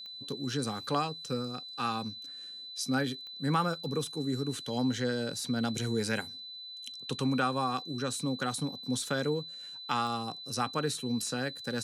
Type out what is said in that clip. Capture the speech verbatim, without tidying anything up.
To už je základ a snaž... my máme obrovskou výhodu v tom, že jsme na břehu jezera. To tomu dává úžasnou, krásnou atmosféru a západy slunce, které